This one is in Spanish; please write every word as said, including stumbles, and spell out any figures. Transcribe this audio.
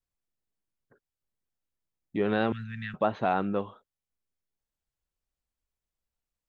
Yo nada más venía pasando.